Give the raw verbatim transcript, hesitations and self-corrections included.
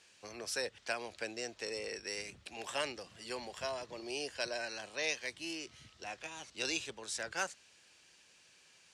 No sé, estábamos pendientes de, de mojando. Yo mojaba con mi hija la, la reja aquí, la casa. Yo dije, por si acaso.